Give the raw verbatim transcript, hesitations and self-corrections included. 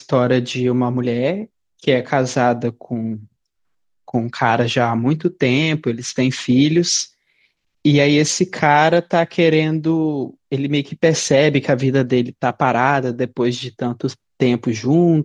história de uma mulher que é casada com, com um cara já há muito tempo, eles têm filhos, e aí esse cara tá querendo, ele meio que percebe que a vida dele tá parada depois de tanto tempo juntos,